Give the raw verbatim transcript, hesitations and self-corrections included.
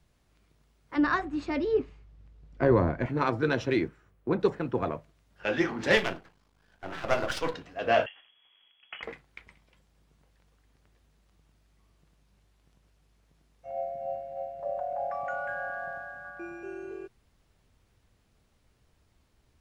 انا قصدي شريف. ايوه احنا قصدنا شريف وانتوا فهمتوا غلط. خليكم زي ما انتوا، انا هبلغ شرطه الاداب.